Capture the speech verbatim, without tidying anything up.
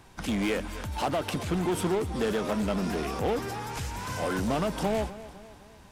이 위해 바다 깊은 곳으로 내려간다는데요. 얼마나 더